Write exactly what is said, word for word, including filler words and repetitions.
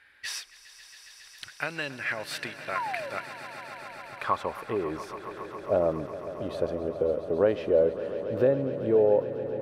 And then how steep that, that cutoff is, um, you setting with the, the ratio, then you're